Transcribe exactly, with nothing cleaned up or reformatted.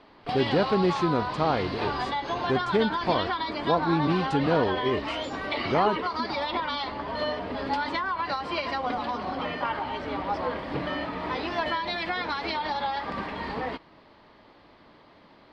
The definition of tithe is, the tenth part. What we need to know is, God